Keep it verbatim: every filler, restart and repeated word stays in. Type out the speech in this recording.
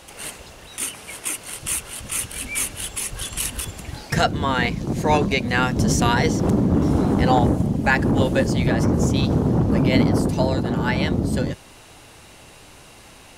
cut my frog gig now to size, and I'll back up a little bit so you guys can see. Again, it's taller than I am, so if